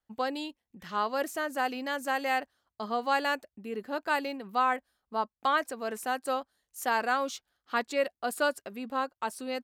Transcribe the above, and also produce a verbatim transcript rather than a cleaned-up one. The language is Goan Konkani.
बनी धा वर्सां जाली ना जाल्यार अहवालांत दीर्घकालीन वाड वा पांच वर्सांचो सारांश हाचेर असोच विभाग आसूं येता.